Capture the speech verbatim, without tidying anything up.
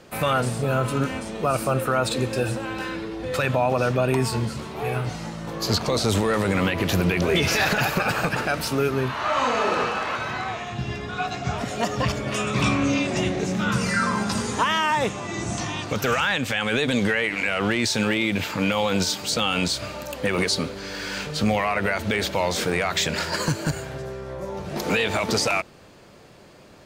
Fun, you know, it's a lot of fun for us to get to play ball with our buddies, and you know. It's as close as we're ever going to make it to the big leagues. Yeah, absolutely. Hi! But the Ryan family, they've been great. Uh, Reese and Reed are Nolan's sons. Maybe we'll get some, some more autographed baseballs for the auction. They've helped us out.